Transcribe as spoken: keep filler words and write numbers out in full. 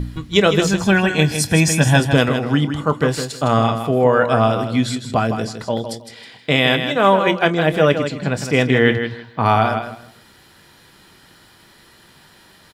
You know, you this know, is clearly a space that has been repurposed uh, for uh, use by this cult. And, you know, I, I mean, I feel like it's kind of standard... Uh,